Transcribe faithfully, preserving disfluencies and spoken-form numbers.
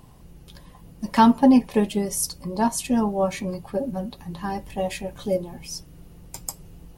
The company produced industrial washing equipment and high-pressure cleaners.